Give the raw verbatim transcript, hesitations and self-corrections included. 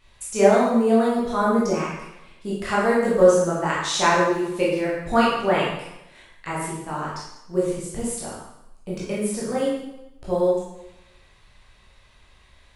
Still kneeling upon the deck, he covered the bosom of that shadowy figure point-blank, as he thought, with his pistol, and instantly pulled